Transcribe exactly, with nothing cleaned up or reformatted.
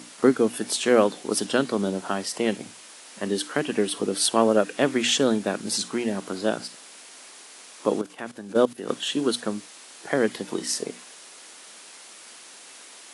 Burgo Fitzgerald was a gentleman of high standing, and his creditors would have swallowed up every shilling that Missus Greenow possessed. But with Captain Bellfield she was comparatively safe.